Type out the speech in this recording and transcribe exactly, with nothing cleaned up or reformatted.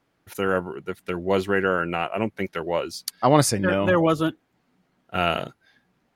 if there ever if there was radar or not. I don't think there was. I want to say there, no. There wasn't. Uh,